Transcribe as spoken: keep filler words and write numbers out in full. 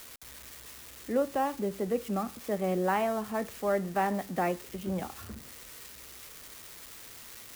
L'auteur de ce document serait Lyle Hartford Van Dyke Junior